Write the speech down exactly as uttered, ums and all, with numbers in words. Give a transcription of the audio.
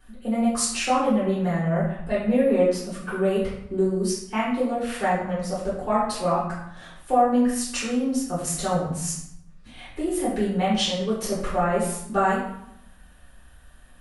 in an extraordinary manner by myriads of great, loose, angular fragments of the quartz rock, forming streams of stones. These have been mentioned with surprise by